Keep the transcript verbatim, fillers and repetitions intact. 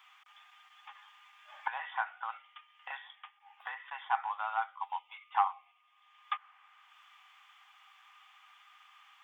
Pleasanton es veces apodada como P-Town.